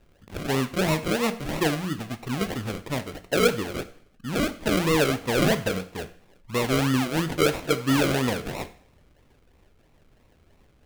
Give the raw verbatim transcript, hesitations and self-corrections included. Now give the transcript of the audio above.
When God asked the youth of the commission had covered over, not primarily for our benefit, but in the interest of the Illinois.